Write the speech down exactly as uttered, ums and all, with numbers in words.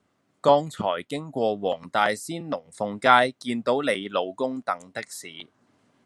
剛才經過黃大仙龍鳳街見到你老公等的士